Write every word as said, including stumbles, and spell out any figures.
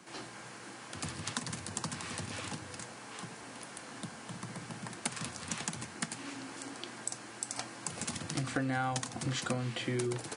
And for now, I'm just going to